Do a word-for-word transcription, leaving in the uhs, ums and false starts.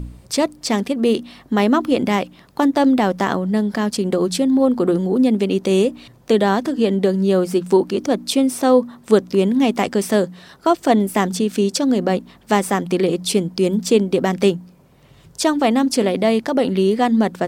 chất, trang thiết bị, máy móc hiện đại, quan tâm đào tạo nâng cao trình độ chuyên môn của đội ngũ nhân viên y tế, từ đó thực hiện được nhiều dịch vụ kỹ thuật chuyên sâu, vượt tuyến ngay tại cơ sở, góp phần giảm chi phí cho người bệnh và giảm tỷ lệ chuyển tuyến trên địa bàn tỉnh. Trong vài năm trở lại đây, các bệnh lý gan mật và